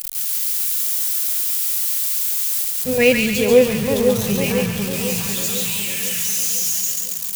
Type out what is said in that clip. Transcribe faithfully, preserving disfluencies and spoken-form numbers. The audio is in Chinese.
没理解为什么这么黑暗。